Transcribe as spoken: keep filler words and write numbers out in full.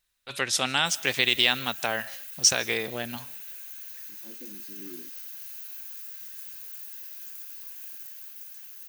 Las personas preferirían matar. O sea que, bueno, Aparte de su vida.